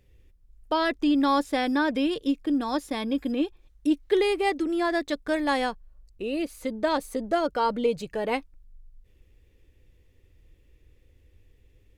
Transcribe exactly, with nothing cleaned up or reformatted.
भारती नौसैना दे इक नौसैनिक ने इक्कले गै दुनिया दा चक्कर लाया! एह् सिद्धा सिद्धा काबले जिकर ऐ!